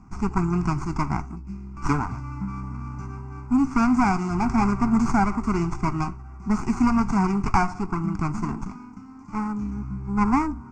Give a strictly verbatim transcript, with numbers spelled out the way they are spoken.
उसकी appointment cancel करवा दूं। क्यों? मेरी फ्रेंड्स आ रही है ना खाने पर, मुझे सारा कुछ अरेंज करना है, बस इसलिए मैं चाह रही हूँ कि आज की अपॉइंटमेंट कैंसिल हो जाए। मामा